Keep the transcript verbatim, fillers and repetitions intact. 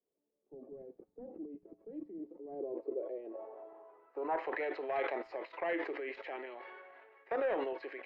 progress. Hopefully, stay tuned right up to the end. Do not forget to like and subscribe to this channel. Turn on notifications.